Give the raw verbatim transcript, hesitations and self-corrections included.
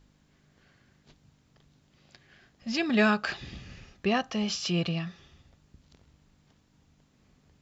земляк пятая серия